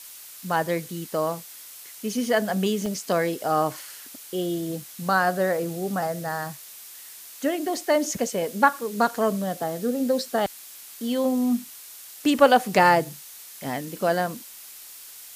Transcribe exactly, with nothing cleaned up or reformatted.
mother dito. This is an amazing story of a mother, a woman na during those times kasi, back, background muna tayo, during those times, yung people of God, yan, hindi ko alam,